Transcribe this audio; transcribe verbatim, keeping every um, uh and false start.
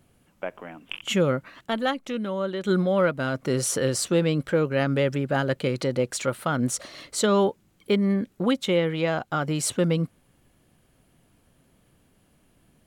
backgrounds. Sure. I'd like to know a little more about this uh, swimming program where we've allocated extra funds. So in which area are these swimming